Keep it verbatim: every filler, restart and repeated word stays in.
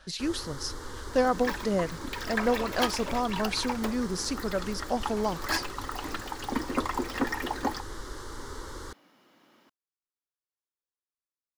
is useless. They are both dead, and no one else upon Barsoom knew the secret of these awful locks.